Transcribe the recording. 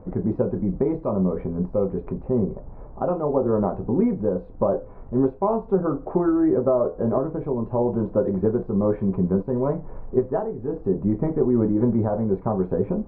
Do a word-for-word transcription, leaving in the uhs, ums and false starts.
could be said to be based on emotion instead of just containing it. I don't know whether or not to believe this, but in response to her query about an artificial intelligence that exhibits emotion convincingly, if that existed, do you think that we would even be having this conversation?